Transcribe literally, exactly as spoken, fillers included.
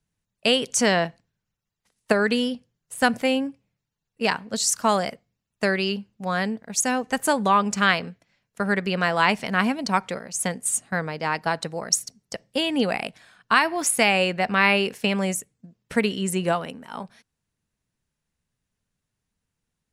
eight to thirty something. Yeah, let's just call it thirty-one or so. That's a long time for her to be in my life. And I haven't talked to her since her and my dad got divorced. Anyway, I will say that my family's pretty easygoing though.